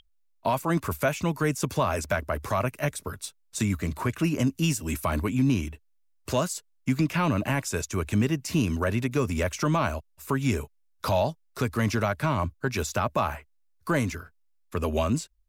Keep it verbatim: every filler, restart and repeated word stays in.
Offering professional-grade supplies backed by product experts so you can quickly and easily find what you need. Plus, you can count on access to a committed team ready to go the extra mile for you. Call, click Grainger dot com, or just stop by. Grainger, for the ones